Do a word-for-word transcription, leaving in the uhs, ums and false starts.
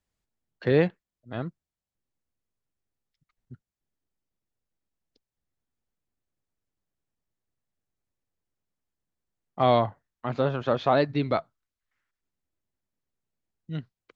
اوكي. تمام. اه، ما انت مش مش علاء الدين بقى. مم.